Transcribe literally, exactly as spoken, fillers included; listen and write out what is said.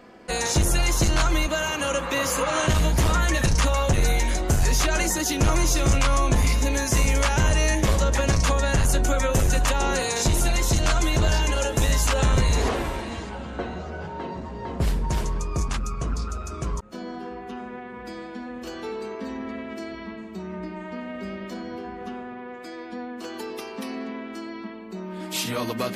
She said she love me, but I know the bitch swollen up a pint of the codeine. And shawty said she know me, she don't know me. Limousine riding, pulled up in a Corvette, that's a perfect with the dying. She said she love me, but I know the bitch lying. She all about